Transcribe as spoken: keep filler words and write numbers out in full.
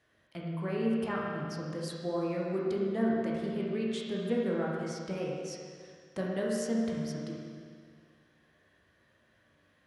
and grave countenance of this warrior would denote that he had reached the vigor of his days, though no symptoms of